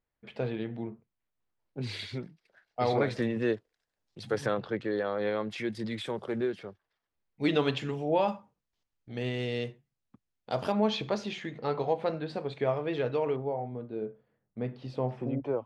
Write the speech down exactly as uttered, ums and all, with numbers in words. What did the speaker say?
Putain, j'ai les boules. Mais Ah c'est pour ça que ouais. je t'ai dit, il se passait un truc, il y a- il y avait un petit jeu de séduction entre les deux, tu vois. Oui, non, mais tu le vois, mais après, moi, je sais pas si je suis un grand fan de ça, parce que Harvey, j'adore le voir en mode euh, mec qui s'en fout. Séducteur.